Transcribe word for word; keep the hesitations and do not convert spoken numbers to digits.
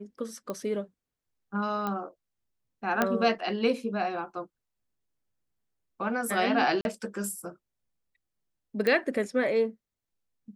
القصص القصيرة. اه، تعرفي اه. بقى تألفي بقى يعتبر. وانا صغيرة أقل ألفت قصة. بجد كان اسمها ايه؟